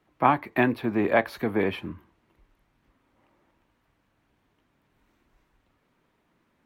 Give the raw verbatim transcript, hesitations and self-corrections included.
Back into the excavation.